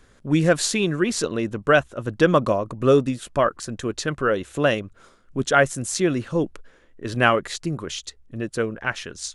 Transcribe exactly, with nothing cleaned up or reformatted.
We have seen recently the breath of a demagogue blow these sparks into a temporary flame, which I sincerely hope is now extinguished in its own ashes.